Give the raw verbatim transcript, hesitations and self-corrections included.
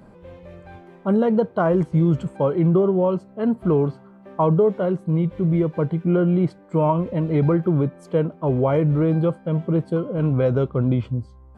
Unlike the tiles used for indoor walls and floors, outdoor tiles need to be a particularly strong and able to withstand a wide range of temperature and weather conditions.